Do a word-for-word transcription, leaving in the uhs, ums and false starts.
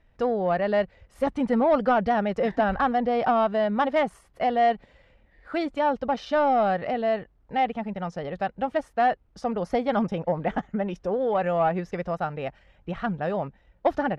år, eller sätt inte mål, goddammit, utan använd dig av manifest, eller skit i allt och bara kör, eller nej, det kanske inte någon säger, utan de flesta som då säger någonting om det här med nytt år och hur ska vi ta oss an det, det handlar ju om, ofta handlar